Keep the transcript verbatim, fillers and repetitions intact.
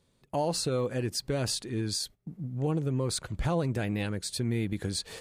also, at its best, is one of the most compelling dynamics to me, because